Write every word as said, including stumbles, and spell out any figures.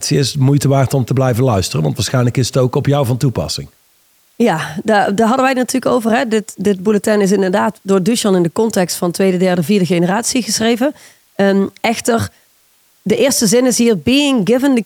is het moeite waard om te blijven luisteren? Want waarschijnlijk is het ook op jou van toepassing. Ja, daar, daar hadden wij het natuurlijk over. Hè. Dit, dit bulletin is inderdaad door Dusan in de context van tweede, derde, vierde generatie geschreven. Um, echter, de eerste zin is hier: being given the